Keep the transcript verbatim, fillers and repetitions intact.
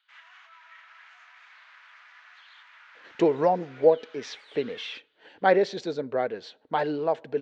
To run what is finished. My dear sisters and brothers, my loved